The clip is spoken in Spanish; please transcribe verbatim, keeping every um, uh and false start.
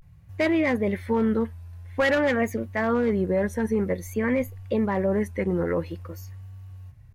Pérdidas del fondo fueron el resultado de diversas inversiones en valores tecnológicos.